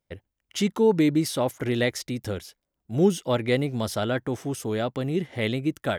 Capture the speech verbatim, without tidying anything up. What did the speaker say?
Chicco baby soft relax teethers, Mooz organic masala tofu soya paneer हें लेगीत काड.